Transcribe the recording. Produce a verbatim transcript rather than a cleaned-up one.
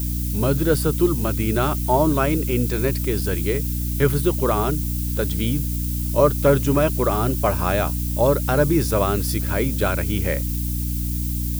मदरसतुल Medina online internet के ज़रिए हिफ़्ज़ कुरान, तजवीद और तर्जुमा कुरान पढ़ाया और अरबी ज़बान सिखाई जा रही है।